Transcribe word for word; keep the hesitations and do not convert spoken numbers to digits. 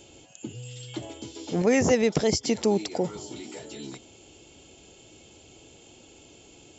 вызови проститутку